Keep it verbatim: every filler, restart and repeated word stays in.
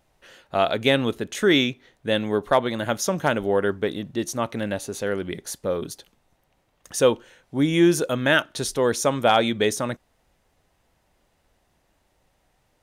Uh, again, with the tree, then we're probably going to have some kind of order, but it, it's not going to necessarily be exposed. So we use a map to store some value based on a